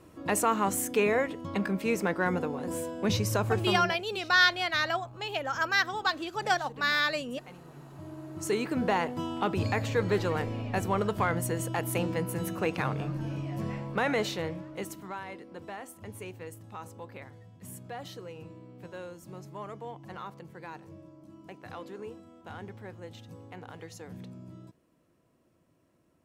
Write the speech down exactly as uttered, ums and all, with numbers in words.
I saw how scared and confused my grandmother was when she suffered from. เดียวในนี่ในบ้านเนี่ยนะแล้วไม่เห็นหรอกอาม่าเขาก็บางทีก็เดินออกมาอะไรอย่างงี้ So you can bet I'll be extra vigilant as one of the pharmacists at Saint Vincent's, Clay County. My mission is to provide the best and safest possible care, especially for those most vulnerable and often forgotten, like the elderly, the underprivileged, and the underserved.